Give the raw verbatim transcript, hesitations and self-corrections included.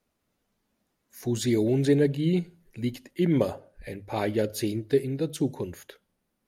Fusionsenergie liegt immer ein paar Jahrzehnte in der Zukunft.